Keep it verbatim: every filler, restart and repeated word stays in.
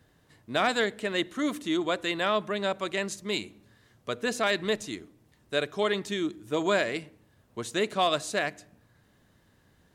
Neither can they prove to you what they now bring up against me. But this I admit to you, that according to the way, which they call a sect,